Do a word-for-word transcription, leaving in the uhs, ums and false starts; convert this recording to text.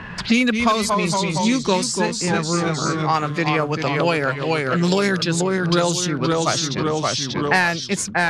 Being deposed means you go sit in a room on a video with a lawyer, and the lawyer just grills you with questions. And it's